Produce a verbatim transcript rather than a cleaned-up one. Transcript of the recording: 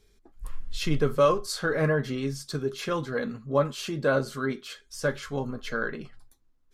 She devotes her energies to the children once she does reach sexual maturity.